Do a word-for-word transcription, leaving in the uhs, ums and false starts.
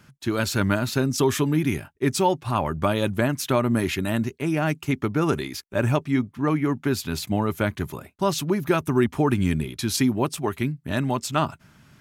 to S M S and social media. It's all powered by advanced automation and A I capabilities that help you grow your business more effectively. Plus, we've got the reporting you need to see what's working and what's not.